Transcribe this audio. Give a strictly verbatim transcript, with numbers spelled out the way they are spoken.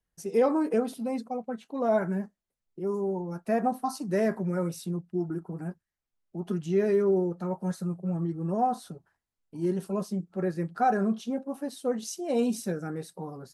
Assim, Eu, não, eu estudei em escola particular, né? Eu até não faço ideia como é o ensino público, né? Outro dia eu estava conversando com um amigo nosso e ele falou assim, por exemplo, cara, eu não tinha professor de ciências na minha escola.